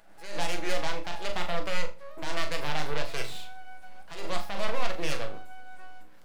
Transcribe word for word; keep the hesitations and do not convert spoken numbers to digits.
যে গাড়ি দিয়ে ধান কাটলে পাটাতে ধান হাতে ঘাড়া ঘুরা শেষ, খালি বস্তা করবো আর নিয়ে যাবো।